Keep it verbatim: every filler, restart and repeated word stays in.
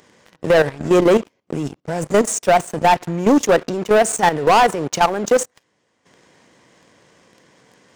Very yearly, the President stressed that mutual interests and rising challenges